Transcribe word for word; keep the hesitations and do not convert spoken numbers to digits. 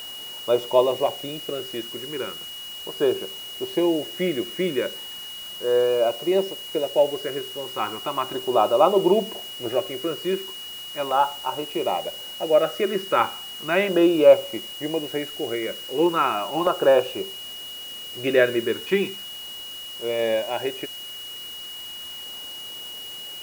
na Escola Joaquim Francisco de Miranda. Ou seja, o seu filho, filha, é, a criança pela qual você é responsável está matriculada lá no grupo, no Joaquim Francisco, é lá a retirada. Agora, se ele está na E M E I F Vilma dos Reis Correia ou na, ou na creche Guilherme Bertin, é, a retirada